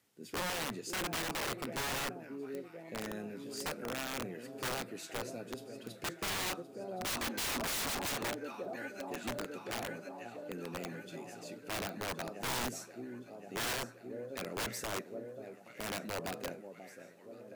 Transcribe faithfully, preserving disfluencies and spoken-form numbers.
This really just sitting down by the computer and you're just sitting around and you feel like you're stressing out. Just, just pick that up. Because you've got the power in the name of Jesus. You can find out more about things, the app, at our website. Find out more about that.